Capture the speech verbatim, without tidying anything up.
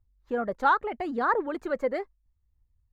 என்னோட சாக்லேட்டை யாரு ஒளிச்சு வச்சது?